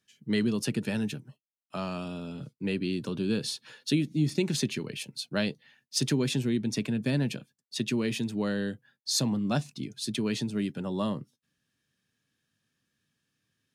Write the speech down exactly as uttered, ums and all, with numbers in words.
maybe they'll take advantage of me. Uh, maybe they'll do this. So you, you think of situations, right? Situations where you've been taken advantage of, situations where someone left you, situations where you've been alone.